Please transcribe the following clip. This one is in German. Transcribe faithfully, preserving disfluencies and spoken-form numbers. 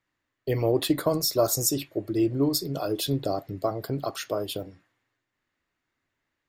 Emoticons lassen sich problemlos in alten Datenbanken abspeichern.